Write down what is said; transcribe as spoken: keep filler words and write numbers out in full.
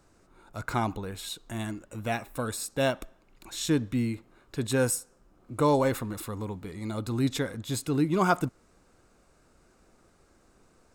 accomplish. And that first step should be to just go away from it for a little bit, you know, delete your, just delete. You don't have to